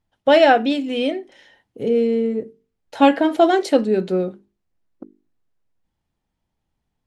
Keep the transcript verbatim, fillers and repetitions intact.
Bayağı bildiğin e, Tarkan falan çalıyordu.